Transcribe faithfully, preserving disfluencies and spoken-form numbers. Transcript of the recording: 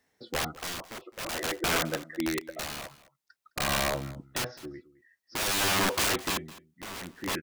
one. Uh, first of all, I like to run and create uh, um, test suite. So I could go and create